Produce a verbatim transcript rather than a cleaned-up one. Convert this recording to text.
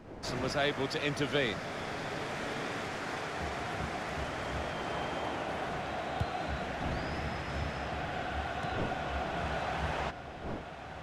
And was able to intervene.